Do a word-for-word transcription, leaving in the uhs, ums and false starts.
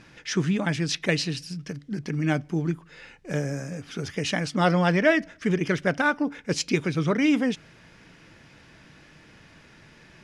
choviam às vezes queixas de, de, de determinado público, uh, pessoas queixaram-se, não há, não há direito, fui ver aquele espetáculo, assisti a coisas horríveis.